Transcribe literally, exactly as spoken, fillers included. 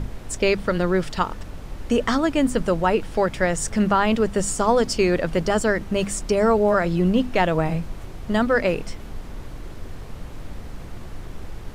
Escape from the rooftop. The elegance of the white fortress combined with the solitude of the desert makes Darawar a unique getaway. Number eight.